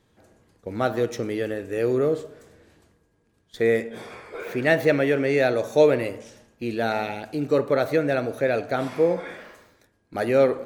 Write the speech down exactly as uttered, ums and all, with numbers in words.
con más de ocho millones de euros. Se financia en mayor medida a los jóvenes y la incorporación de la mujer al campo, mayor